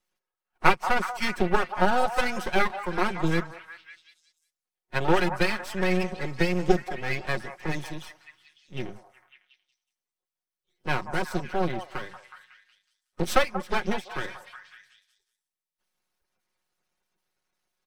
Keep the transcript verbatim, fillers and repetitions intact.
I trust you to work all things out for my good. And Lord, advance me in being good to me as it pleases you. Now, that's the employee's prayer. But Satan's got his prayer.